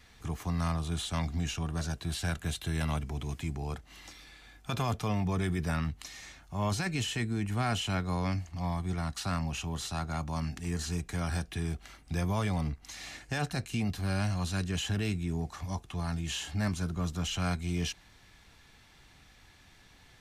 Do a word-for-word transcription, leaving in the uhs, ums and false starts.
Mikrofonnál az Összhang műsorvezető szerkesztője Nagybodó Tibor. A tartalomból röviden. Az egészségügy válsága a világ számos országában érzékelhető, de vajon? Eltekintve az egyes régiók aktuális nemzetgazdasági és